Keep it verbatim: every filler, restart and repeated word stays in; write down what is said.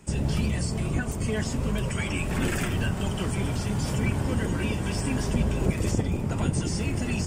G S A Healthcare Supplement Trading, located at Doctor Philip Street, corner Maria Cristina Street, Cavite City, tapat sa Saint Teresa